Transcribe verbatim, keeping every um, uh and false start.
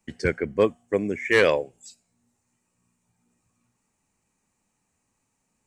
He took a book from the shelves.